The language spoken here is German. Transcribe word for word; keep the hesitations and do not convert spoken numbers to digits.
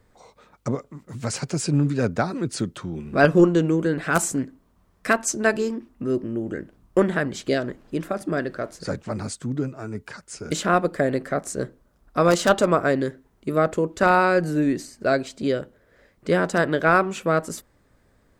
Aber was hat das denn nun wieder damit zu tun? Weil Hunde Nudeln hassen. Katzen dagegen mögen Nudeln. Unheimlich gerne. Jedenfalls meine Katze. Seit wann hast du denn eine Katze? Ich habe keine Katze. Aber ich hatte mal eine. Die war total süß, sag ich dir. Die hatte halt ein rabenschwarzes